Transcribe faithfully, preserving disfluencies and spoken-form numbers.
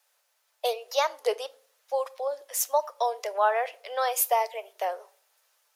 El Jam de Deep Purple, Smoke on the Water, no está acreditado.